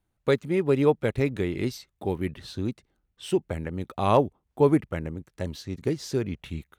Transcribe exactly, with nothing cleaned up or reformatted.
پٔتمہِ ؤرۍیَو پٮ۪ٹھٕے گٔیہِ أسۍ کووِڈ سۭتۍ سُہ پینڈیمِک آو کووِڈ پینڈیمِک تَمہِ سۭتۍ گٔیہِ سٲری ٹھیٖک